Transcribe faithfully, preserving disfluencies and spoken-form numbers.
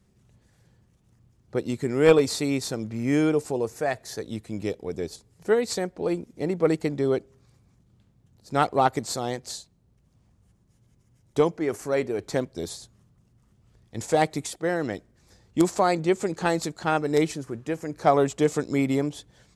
But you can really see some beautiful effects that you can get with this. Very simply, anybody can do it. It's not rocket science. Don't be afraid to attempt this. In fact, experiment. You'll find different kinds of combinations with different colors, different mediums.